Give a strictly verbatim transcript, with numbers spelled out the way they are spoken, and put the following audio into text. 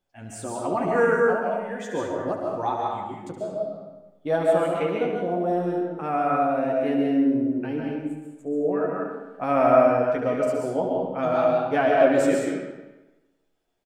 And so I want to hear, I want to hear your story. What brought you to Pullman? Yeah, so I came to Pullman uh, in ninety-four uh, to go to school. Uh, yeah, at W C U.